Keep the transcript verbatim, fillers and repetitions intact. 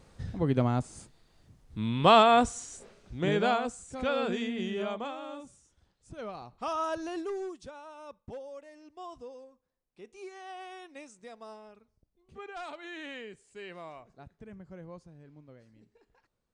Un poquito más. Más me das cada día más. Se va. Aleluya por el modo que tienes de amar. ¡Bravísimo! Las tres mejores voces del mundo gaming.